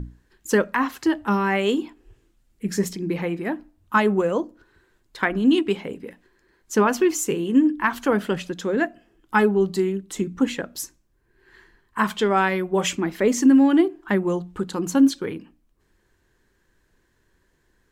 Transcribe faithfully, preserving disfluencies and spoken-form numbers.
So after I, existing behaviour, I will, tiny new behaviour. So as we've seen, after I flush the toilet, I will do two push-ups. After I wash my face in the morning, I will put on sunscreen.